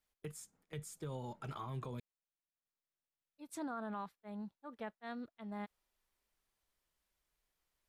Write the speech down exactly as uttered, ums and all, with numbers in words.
it's it's still an ongoing. It's an on and off thing. He'll get them, and then